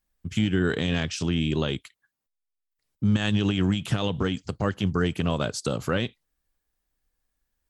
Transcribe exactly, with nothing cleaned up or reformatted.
computer and actually like manually recalibrate the parking brake and all that stuff, right?